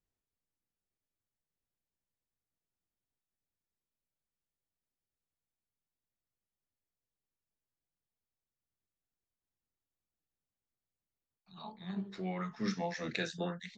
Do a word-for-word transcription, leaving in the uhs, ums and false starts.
Alors, bon, pour le coup, je mange quasiment uniquement